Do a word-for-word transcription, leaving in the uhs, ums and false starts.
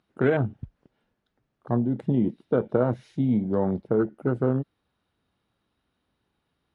Kan du knyte dette skigongtørkleet for meg?